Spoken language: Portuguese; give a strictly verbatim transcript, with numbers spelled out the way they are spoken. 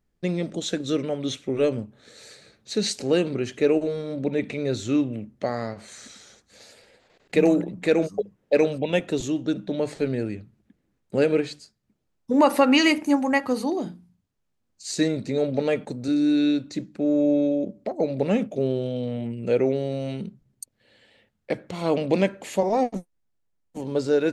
Ninguém me consegue dizer o nome desse programa. Não sei se te lembras, que era um bonequinho azul, pá, que era, o- que era um, Bonecos. era um boneco azul dentro de uma família. Lembras-te? Uma família que tinha um boneco azul? Sim, tinha um boneco de tipo, pá, um boneco, um, era um, é pá, um boneco que falava, mas era